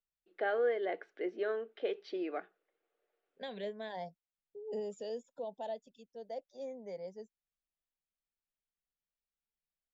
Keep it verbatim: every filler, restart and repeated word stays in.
significado de la expresión qué chiva? No, hombre, es madre. Eso es como para chiquitos de kinder. Eso es